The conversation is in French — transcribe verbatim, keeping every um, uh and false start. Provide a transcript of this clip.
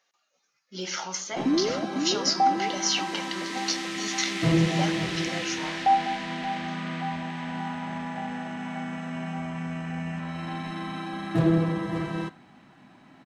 Les Français, qui font confiance aux populations catholiques, distribuent des herbes aux villageois.